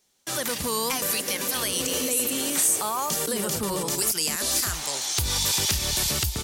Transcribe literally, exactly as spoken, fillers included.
Liverpool, everything for ladies. Ladies of Liverpool with Leanne Campbell.